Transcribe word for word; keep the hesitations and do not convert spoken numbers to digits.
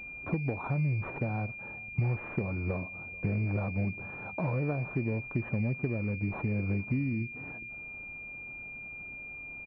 تو با همین سر ماشاءالله به این زبون. آقای وحشی بافتی شما که بلدی شعر بگی